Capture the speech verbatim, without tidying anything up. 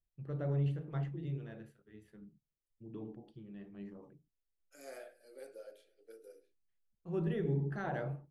um protagonista masculino, né? Dessa vez mudou um pouquinho, né? Mais jovem. É, é verdade, é verdade. Rodrigo, cara,